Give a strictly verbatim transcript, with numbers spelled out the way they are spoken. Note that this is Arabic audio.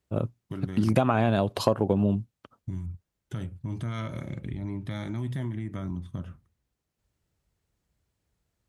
كلية. الجامعة يعني أو التخرج عموما. مم. طيب وانت يعني انت ناوي تعمل ايه بعد ما تتخرج؟